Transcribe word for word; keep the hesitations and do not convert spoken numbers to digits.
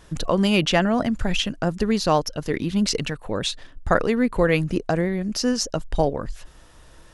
only a general impression of the result of their evening's intercourse, partly recording the utterances of Polwarth.